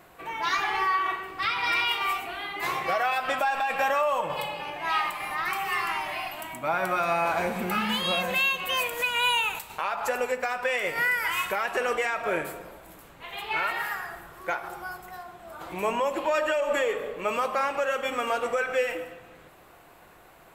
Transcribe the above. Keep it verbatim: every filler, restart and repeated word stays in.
करो आप भी बाय बाय करो। Bye bye. आप चलोगे कहाँ पे? कहाँ चलोगे आप? मम्मा के पास जाओगे? मम्मा कहाँ पर? अभी मम्मा तो घर पे।